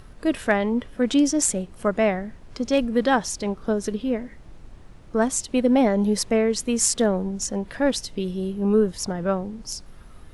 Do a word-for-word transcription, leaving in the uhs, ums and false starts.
Good friend, for Jesus' sake forbear to dig the dust and close it here. Blessed be the man who spares these stones, and cursed be he who moves my bones.